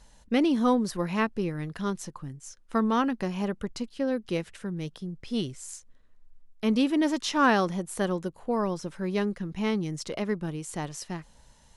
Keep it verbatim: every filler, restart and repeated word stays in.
Many homes were happier in consequence, for Monica had a particular gift for making peace, and even as a child had settled the quarrels of her young companions to everybody's satisfaction.